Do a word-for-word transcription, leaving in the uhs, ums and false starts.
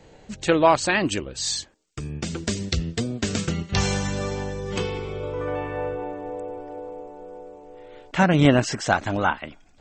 To Los Angeles.ท่านนักเรียนนักศึกษาทั้งหลาย